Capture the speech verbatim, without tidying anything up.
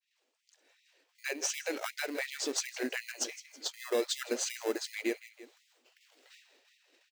and certain other measures of signal tendencies. So you would also understand what is median.